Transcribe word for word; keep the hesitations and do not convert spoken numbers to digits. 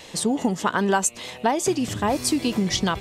Untersuchung veranlasst, weil sie die freizügigen Schnaps